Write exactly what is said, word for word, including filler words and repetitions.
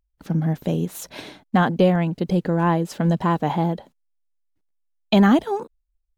from her face, not daring to take her eyes from the path ahead. And I don't